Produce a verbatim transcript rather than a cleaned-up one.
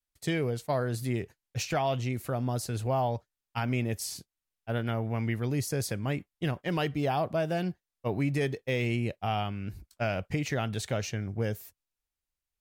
too, as far as the astrology from us as well. I mean, it's, I don't know when we release this, it might, you know, it might be out by then, but we did a, um, a Patreon discussion with